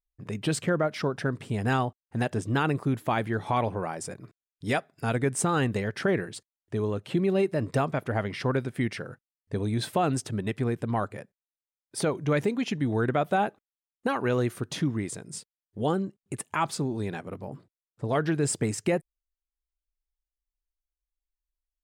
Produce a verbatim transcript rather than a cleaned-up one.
They just care about short-term P and L, and that does not include five-year HODL horizon. Yep, not a good sign. They are traders. They will accumulate, then dump after having shorted the future. They will use funds to manipulate the market. So, do I think we should be worried about that? Not really, for two reasons. One, it's absolutely inevitable. The larger this space gets,